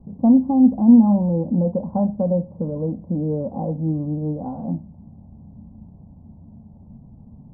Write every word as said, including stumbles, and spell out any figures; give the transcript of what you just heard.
sometimes unknowingly make it hard for others to relate to you as you really are.